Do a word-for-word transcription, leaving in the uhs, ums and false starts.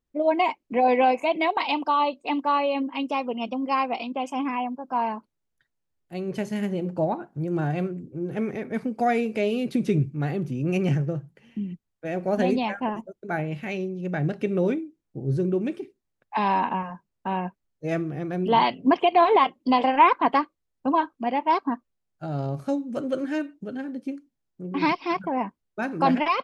luôn á. Rồi rồi cái nếu mà em coi em coi em anh trai vượt ngàn chông gai và anh trai say hi em có coi không? Anh trai say hi thì em có, nhưng mà em em em em không coi cái chương trình mà em chỉ nghe nhạc thôi. Ừ. Và em có Nghe thấy nhạc hả? cái bài hay như cái bài mất kết nối của Dương Đô Mích ấy. À à à Thì em em em là mất kết nối là là rap hả ta, đúng không, bài rap rap hả? ờ, không, vẫn vẫn hát vẫn hát đấy chứ. Ừ, Hát hát thôi à? bài bài Còn hát rap